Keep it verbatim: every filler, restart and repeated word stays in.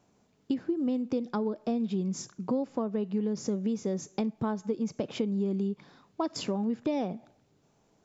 If we maintain our engines, go for regular services and pass the inspection yearly, what's wrong with that?